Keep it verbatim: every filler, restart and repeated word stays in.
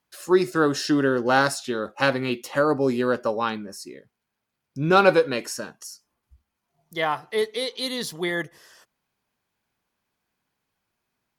free throw shooter last year having a terrible year at the line this year. None of it makes sense. Yeah, it it, it is weird.